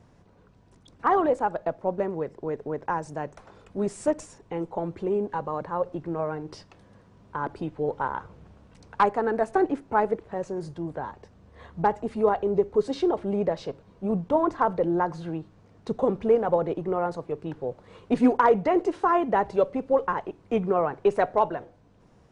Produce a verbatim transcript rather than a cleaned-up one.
I always have a problem with, with, with us that we sit and complain about how ignorant our people are. I can understand if private persons do that. But if you are in the position of leadership, you don't have the luxury to complain about the ignorance of your people. If you identify that your people are ignorant, it's a problem.